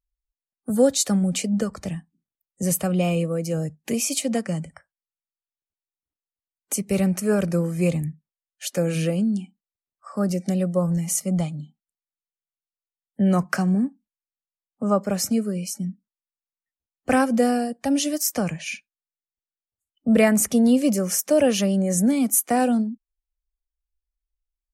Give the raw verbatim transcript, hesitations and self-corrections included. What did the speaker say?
Вот что мучит доктора, заставляя его делать тысячу догадок. Теперь он твердо уверен, что Женни ходит на любовное свидание. Но к кому? Вопрос не выяснен. Правда, там живет сторож. Брянский не видел сторожа и не знает, стар он